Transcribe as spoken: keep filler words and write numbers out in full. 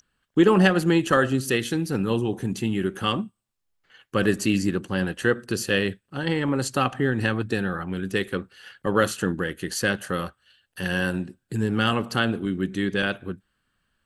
We don't have as many charging stations, and those will continue to come. But it's easy to plan a trip to say, hey, I'm going to stop here and have a dinner. I'm going to take a, a restroom break, et cetera. And in the amount of time that we would do that would